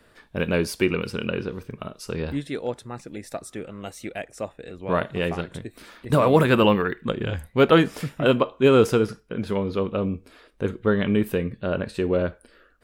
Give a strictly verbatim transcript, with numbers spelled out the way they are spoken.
and it knows speed limits and it knows everything like that. So yeah, usually it automatically starts to do it unless you X off it as well. Right? Yeah, exactly. If, if no, I want to go the longer route. Like yeah, but don't. uh, but the other so there's interesting one as well. Um, they're bringing out a new thing uh, next year where